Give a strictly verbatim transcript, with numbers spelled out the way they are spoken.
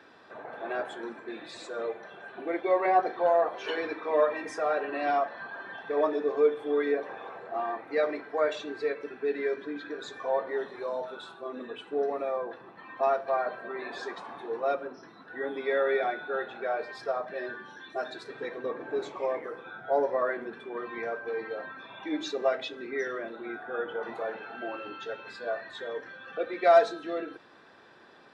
an absolute beast. So I'm going to go around the car, show you the car inside and out, go under the hood for you. Um, if you have any questions after the video, please give us a call here at the office. Phone number is four one zero, five five three, six two one one. If you're in the area, I encourage you guys to stop in, not just to take a look at this car, but all of our inventory. We have a uh, huge selection here, and we encourage everybody to come on in and check us out. So hope you guys enjoyed it.